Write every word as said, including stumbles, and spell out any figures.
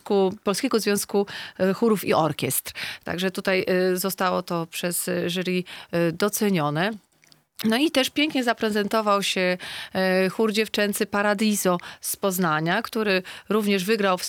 Polskiego Związku Chórów i Orkiestr. Także tutaj zostało to przez jury docenione. No i też pięknie zaprezentował się chór dziewczęcy Paradiso z Poznania, który również wygrał w